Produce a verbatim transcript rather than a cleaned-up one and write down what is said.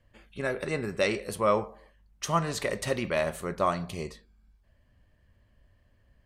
You know, at the end of the day as well, trying to just get a teddy bear for a dying kid.